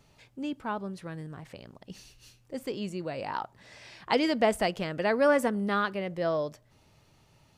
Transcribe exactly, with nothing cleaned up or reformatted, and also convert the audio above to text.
Knee problems run in my family. That's the easy way out. I do the best I can, but I realize I'm not going to build